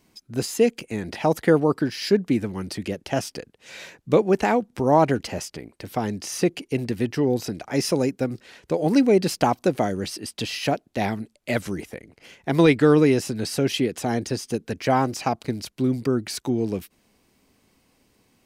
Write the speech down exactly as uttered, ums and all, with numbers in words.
The sick and healthcare workers should be the ones who get tested. But without broader testing to find sick individuals and isolate them, the only way to stop the virus is to shut down everything. Emily Gurley is an associate scientist at the Johns Hopkins Bloomberg School of